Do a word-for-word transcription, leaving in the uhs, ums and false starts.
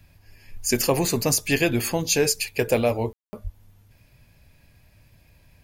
Ses travaux sont inspirés de Francesc Catala Roca.